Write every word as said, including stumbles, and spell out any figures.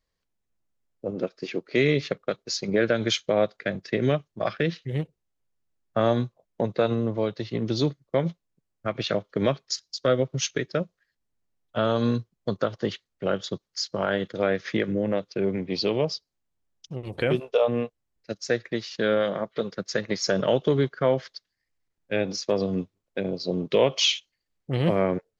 Dann dachte ich, okay, ich habe gerade ein bisschen Geld angespart, kein Thema, mache ich. Mhm. Ähm, und dann wollte ich ihn besuchen kommen. Habe ich auch gemacht, zwei Wochen später. Ähm, und dachte, ich bleib so zwei, drei, vier Monate irgendwie sowas. Okay. Bin dann tatsächlich, äh, habe dann tatsächlich sein Auto gekauft. Äh, das war so ein, äh, so ein Dodge. Mhm. Ähm,